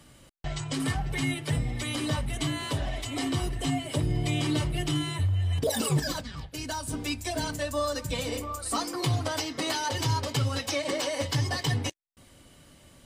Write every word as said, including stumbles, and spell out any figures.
ਸਪੀਕਰਾਂ ਤੇ ਬੋਲ ਕੇ ਸਾਨੂੰ